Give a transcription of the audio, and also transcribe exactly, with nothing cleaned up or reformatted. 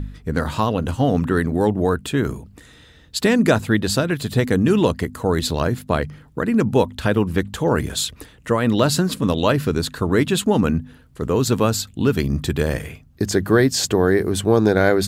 in their Holland home during World War Two. Stan Guthrie decided to take a new look at Corrie's life by writing a book titled Victorious, drawing lessons from the life of this courageous woman for those of us living today. It's a great story. It was one that I was